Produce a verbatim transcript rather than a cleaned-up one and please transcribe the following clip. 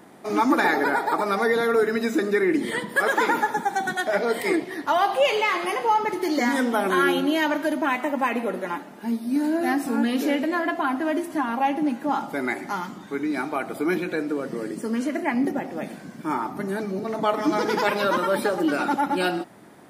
നമ്മുടെ ആഗ്രഹം. അപ്പൊ നമുക്കെല്ലാം കൂടെ ഒരുമിച്ച് സെഞ്ചുറി അടിക്കാം. ഓക്കെ ഓക്കെ അല്ല, അങ്ങനെ പോകാൻ പറ്റത്തില്ല. ആ ഇനി അവർക്കൊരു പാട്ടൊക്കെ പാടി കൊടുക്കണം. അയ്യോ, ഞാൻ സുമേഷ് ചേട്ടൻ അവിടെ പാട്ട് പാടി സ്റ്റാറായിട്ട് നിക്കുവാ തന്നെ. ഞാൻ പാട്ട് സുമേഷ് ചേട്ടൻ എന്ത് പാട്ട് പാടി? സുമേഷ് ചേട്ടൻ രണ്ട് പാട്ട് പാടി. ആ അപ്പൊ ഞാൻ മൂന്നെണ്ണം പാടണമെന്നാണ് നീ പറഞ്ഞത്. പക്ഷെ അതില്ല, ഞാൻ